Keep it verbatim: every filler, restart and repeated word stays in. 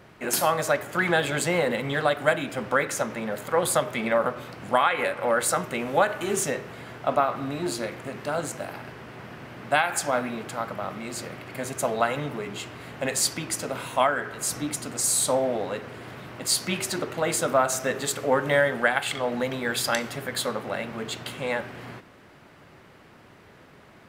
The song is like three measures in and you're like ready to break something or throw something or riot or something. What is it about music that does that? That's why we need to talk about music, because it's a language and it speaks to the heart, it speaks to the soul, it, it speaks to the place of us that just ordinary, rational, linear, scientific sort of language can't